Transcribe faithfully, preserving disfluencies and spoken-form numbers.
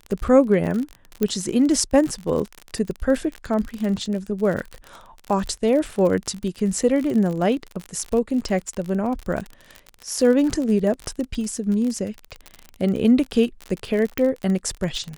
The program, which is indispensable to the perfect comprehension of the work, ought therefore to be considered in the light of the spoken text of an opera, serving to lead up to the piece of music and indicate the character and expression.